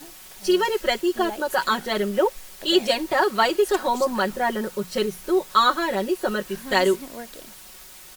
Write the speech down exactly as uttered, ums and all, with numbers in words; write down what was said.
చివరి ప్రతీకాత్మక ఆచారంలో ఈ జంట వైదిక హోమం మంత్రాలను ఉచ్చరిస్తూ ఆహారాన్ని సమర్పిస్తారు.